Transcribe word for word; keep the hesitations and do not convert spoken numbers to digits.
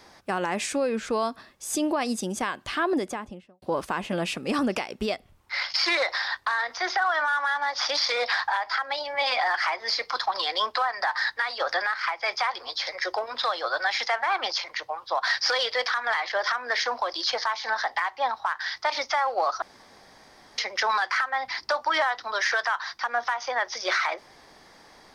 要来说一说新冠疫情下他们的家庭生活发生了什么样的改变。是啊、呃，这三位妈妈呢，其实呃，他们因为呃孩子是不同年龄段的，那有的呢还在家里面全职工作，有的呢是在外面全职工作，所以对他们来说，他们的生活的确发生了很大变化。但是在我和中呢，他们都不约而同的说到，他们发现了自己孩子